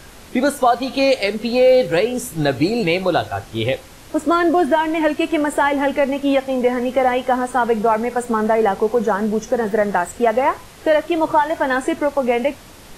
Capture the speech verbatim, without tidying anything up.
Peoples party के MPa rice Nabeel ने मुलाकात की है। उस्मान बुज़दार ने हल्के के मसाइल हल करने की यकीन दहानी कराई। कहा साबिक दौर में पसमानदा इलाकों को जानबूझकर नजरअंदाज किया गया। तरक्की मुखालिफ अनासिर प्रोपेगेंडा